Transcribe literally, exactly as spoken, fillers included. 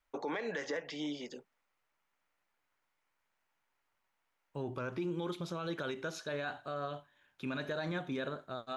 dokumen udah jadi gitu. Oh, berarti ngurus masalah legalitas kayak eh, gimana caranya biar eh,